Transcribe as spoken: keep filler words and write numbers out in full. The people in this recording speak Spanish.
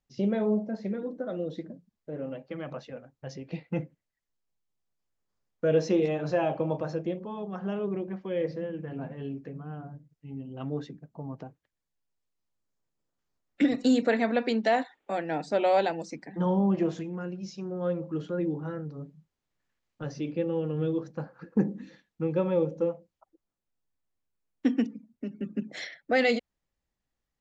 Sí me gusta, sí me gusta la música, pero no es que me apasiona. Así que, pero sí, eh, o sea, como pasatiempo más largo creo que fue ese, el, de la- el tema en la música como tal. Y por ejemplo, pintar o no, solo la música. No, yo soy malísimo incluso dibujando, así que no, no me gusta. Nunca me gustó. Bueno,